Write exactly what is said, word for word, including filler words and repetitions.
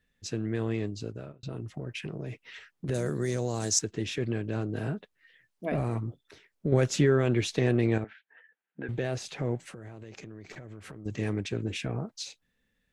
and millions of those, unfortunately, that realize that they shouldn't have done that. Right. Um, what's your understanding of the best hope for how they can recover from the damage of the shots?